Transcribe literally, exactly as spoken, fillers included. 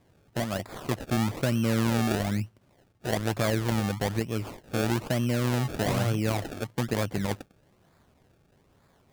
spent like sixteen some million, and advertising, and the budget was thirty some million, so uh, yeah, I think I like enough.